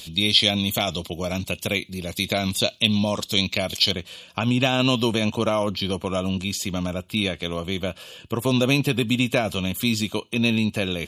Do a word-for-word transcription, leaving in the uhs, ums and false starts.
Dieci anni fa, dopo quarantatré di latitanza, è morto in carcere a Milano, dove ancora oggi, dopo la lunghissima malattia che lo aveva profondamente debilitato nel fisico e nell'intelletto,